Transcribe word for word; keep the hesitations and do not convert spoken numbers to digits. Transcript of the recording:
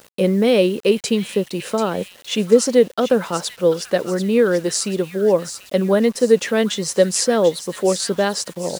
In May eighteen fifty-five, she visited other hospitals that were nearer the seat of war and went into the trenches themselves before Sebastopol.